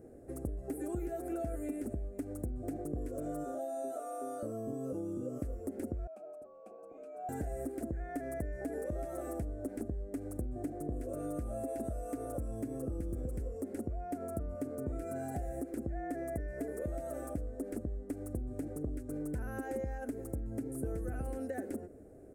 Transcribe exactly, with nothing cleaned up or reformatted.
Feel your glory.